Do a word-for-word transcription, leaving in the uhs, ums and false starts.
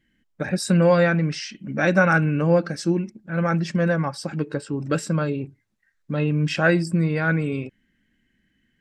بحس ان هو يعني مش بعيدا عن ان هو كسول، انا ما عنديش مانع مع الصاحب الكسول، بس ما ي... ما ي... مش عايزني يعني